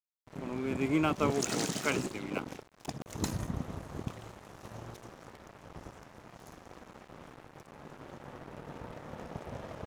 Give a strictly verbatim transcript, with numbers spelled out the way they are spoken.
この上で日向ぼっこをしっかりしてみな。